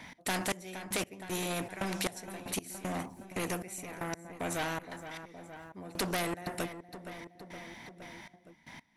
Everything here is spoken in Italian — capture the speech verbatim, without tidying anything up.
tanta gente, quindi però mi piace tantissimo, credo che sia una cosa molto bella.